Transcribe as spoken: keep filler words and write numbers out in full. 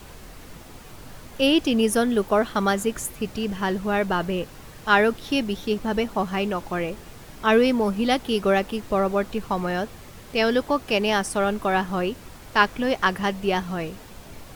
এই তিনিজন লোকৰ সামাজিক স্থিতি ভাল হোৱাৰ বাবে আৰক্ষীয়ে বিশেষভাৱে সহায় নকৰে আৰু এই মহিলা কেইগৰাকীক পৰৱৰ্তী সময়ত তেওঁলোকক কেনে আচৰণ কৰা হয় তাক লৈ আঘাত দিয়া হয়।